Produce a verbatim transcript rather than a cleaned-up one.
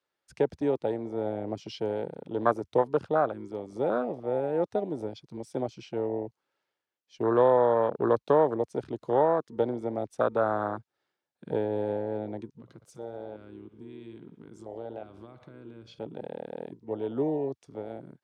סקפטיות, האם זה משהו שלמה זה טוב בכלל, האם זה עוזר, ויותר מזה, שאתם עושים משהו שהוא, שהוא לא, הוא לא טוב ולא צריך לקרות, בין אם זה מהצד ה... נגיד בקצה היהודי, אזורי להבה כאלה של התבוללות ו...